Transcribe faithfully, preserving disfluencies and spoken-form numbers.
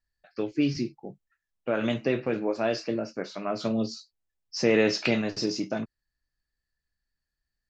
contacto físico. Realmente, pues vos sabes que las personas somos seres que necesitan